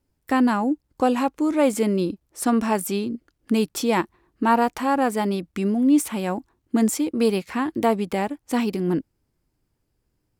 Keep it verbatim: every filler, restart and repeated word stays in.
कानाव क'ल्हापुर रायजोनि सम्भाजी नैथिआ माराठा राजानि बिमुंनि सायाव मोनसे बेरेखा दाबिदार जाहैदोंमोन।